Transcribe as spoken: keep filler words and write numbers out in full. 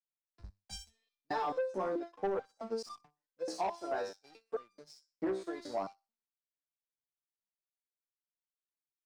Now, let's learn the chorus of the song. This also has eight phrases. Here's phrase one.